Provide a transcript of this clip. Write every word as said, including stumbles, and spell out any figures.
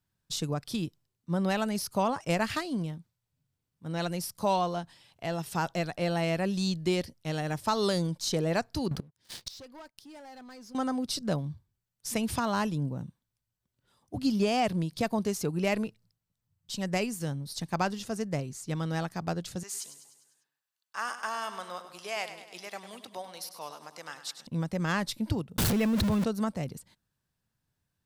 chegou aqui, Manuela na escola era rainha. Manuela na escola, ela, ela, ela era líder, ela era falante, ela era tudo. Chegou aqui, ela era mais uma na multidão, sem falar a língua. O Guilherme, o que aconteceu? O Guilherme tinha dez anos, tinha acabado de fazer dez, e a Manuela acabado de fazer cinco. Ah, ah, Manu, o Guilherme, ele era muito bom na escola, matemática. Em matemática, em tudo. Ele é muito bom em todas as matérias.